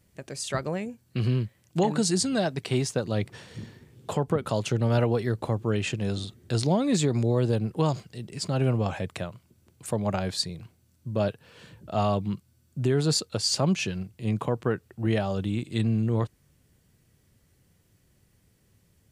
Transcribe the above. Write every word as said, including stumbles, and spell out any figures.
that they're struggling. Mm-hmm. Well, because isn't that the case that like corporate culture, no matter what your corporation is, as long as you're more than, well, it, it's not even about headcount from what I've seen, but um, there's this assumption in corporate reality in North